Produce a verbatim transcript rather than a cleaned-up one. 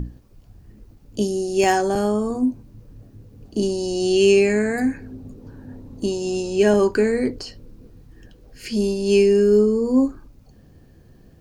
yellow, year, yogurt, few,